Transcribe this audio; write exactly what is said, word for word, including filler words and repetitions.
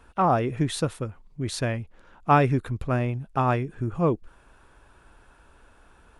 I who suffer, we say, I who complain, I who hope.